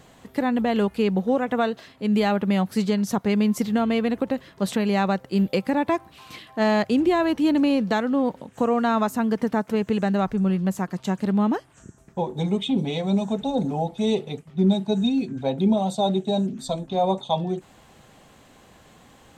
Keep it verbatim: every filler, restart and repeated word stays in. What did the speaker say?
කරන්න බෑ. ලෝකයේ බොහෝ රටවල් ඉන්දියාවට මේ ඔක්සිජන් සපයමින් සිටිනවා මේ වෙනකොට. ඕස්ට්‍රේලියාවත් ඉන් එක රටක්. ඉන්දියාවේ තියෙන මේ දරුණු කොරෝනා වසංගත තත්ත්වය පිළිබඳව අපි මුලින්ම සාකච්ඡා කරමුම. ඔව් දිල්රුක්ෂි, මේ වෙනකොට ලෝකයේ එක් දිනකදී වැඩිම ආසාදිතයන් සංඛ්‍යාවක් හමු